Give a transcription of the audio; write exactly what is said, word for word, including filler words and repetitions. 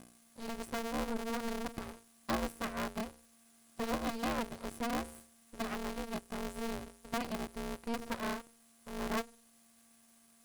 اللي بيسموه هرمون المتعة أو السعادة، فهو يلعب الأساس بعملية تنظيم دائرة المكافأة